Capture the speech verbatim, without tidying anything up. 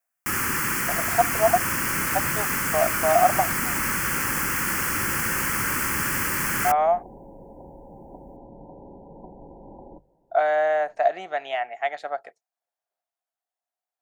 خط واحد خطه في أربع شهور. اه آه، تقريبا يعني حاجة شبه كده.